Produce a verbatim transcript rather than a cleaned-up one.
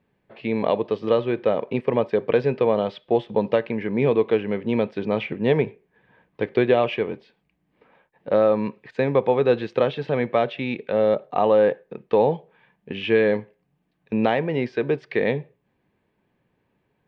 kým, alebo tá zrazu je tá informácia prezentovaná spôsobom takým, že my ho dokážeme vnímať cez naše vnemy, tak to je ďalšia vec. Um, chcem iba povedať, že strašne sa mi páči uh, ale to, že najmenej sebecké